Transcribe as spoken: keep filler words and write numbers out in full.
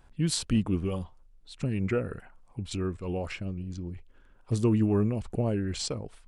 You speak with a stranger, observed Alosha uneasily, as though you were not quite yourself.